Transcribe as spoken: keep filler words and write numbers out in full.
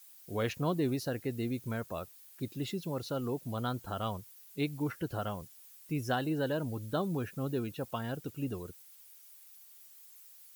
वैष्णो देवीसारके देवीक मेळपाक, कितलींशींच वर्सां लोक मनांत थारावन, एक गोश्ट थारावन, ती जाली जाल्यार मुद्दाम वैष्णो देवीच्या पांयार तकली दवरतात.